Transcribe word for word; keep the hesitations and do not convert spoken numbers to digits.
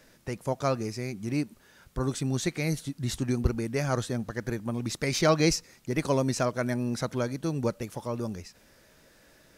take vokal guys ya. Jadi produksi musik kayaknya di studio yang berbeda harus yang pakai treatment lebih spesial guys. Jadi kalau misalkan yang satu lagi tuh buat take vokal doang guys.